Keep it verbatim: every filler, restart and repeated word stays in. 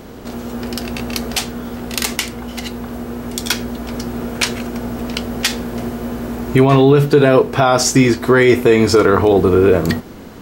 You want to lift it out past these gray things that are holding it in.